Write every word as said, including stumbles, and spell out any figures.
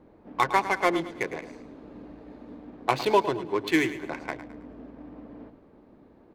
赤坂見附です。足元にご注意ください。